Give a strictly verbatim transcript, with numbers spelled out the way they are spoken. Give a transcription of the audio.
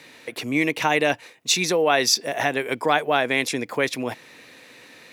communicator. She's always had a great way of answering the question, well,